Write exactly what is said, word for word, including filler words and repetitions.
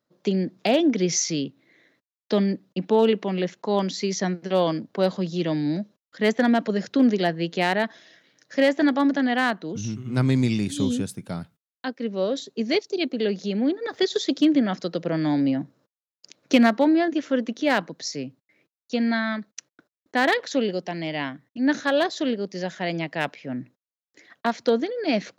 την έγκριση των υπόλοιπων λευκών cis ανδρών που έχω γύρω μου. Χρειάζεται να με αποδεχτούν δηλαδή και άρα χρειάζεται να πάω με τα νερά τους. Mm-hmm. Να μην μιλήσω ουσιαστικά. Ακριβώς. Η δεύτερη επιλογή μου είναι να θέσω σε κίνδυνο αυτό το προνόμιο και να πω μια διαφορετική άποψη και να ταράξω λίγο τα νερά ή να χαλάσω λίγο τη ζαχαρένια κάποιον. Αυτό δεν είναι εύκολο.